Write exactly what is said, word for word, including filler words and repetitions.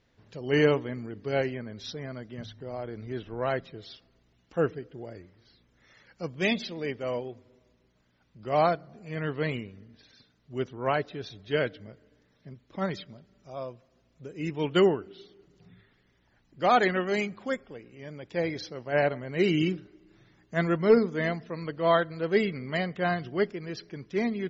to live in rebellion and sin against God in His righteous, perfect ways. Eventually, though, God intervenes with righteous judgment and punishment of the evildoers. God intervened quickly in the case of Adam and Eve and removed them from the Garden of Eden. Mankind's wickedness continued